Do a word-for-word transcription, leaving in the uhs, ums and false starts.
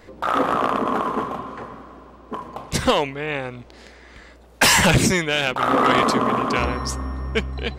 Oh man. I've seen that happen way too many times.